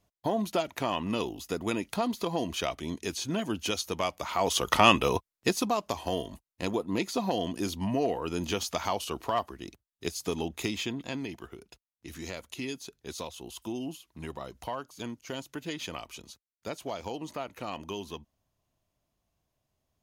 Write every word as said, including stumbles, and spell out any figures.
Homes dot com knows that when it comes to home shopping, it's never just about the house or condo. It's about the home. And what makes a home is more than just the house or property. It's the location and neighborhood. If you have kids, it's also schools, nearby parks, and transportation options. That's why Homes dot com goes above